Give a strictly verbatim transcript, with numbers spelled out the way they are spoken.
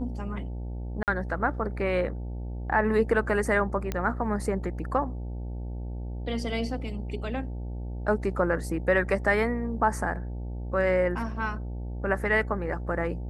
No está mal. No, no está mal porque a Luis creo que le salió un poquito más, como ciento y pico. Pero se lo hizo que en tricolor. Opticolor, sí, pero el que está ahí en Bazar, por, el, Ajá. por la feria de comidas, por ahí.